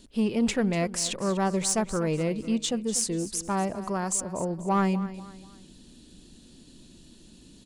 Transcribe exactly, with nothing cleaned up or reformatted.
He intermixed, or rather separated, each of the soups by a glass of old wine.